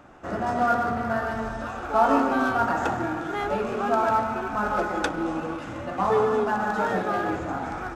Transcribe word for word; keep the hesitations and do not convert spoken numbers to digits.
The mountain manager